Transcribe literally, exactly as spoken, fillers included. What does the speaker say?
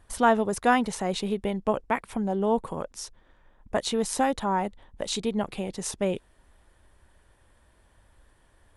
Sliver was going to say she had been brought back from the law courts, but she was so tired that she did not care to speak.